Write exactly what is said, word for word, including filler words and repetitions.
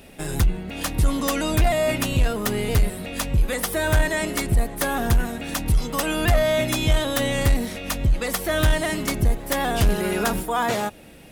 Tungulureni yawe Ibesama nandi tata Tungulureni yawe Ibesama nandi tata Kile wafwaya